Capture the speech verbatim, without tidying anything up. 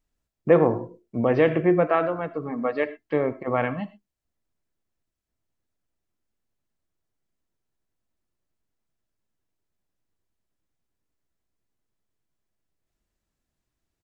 देखो, बजट भी बता दो मैं तुम्हें, बजट के बारे में।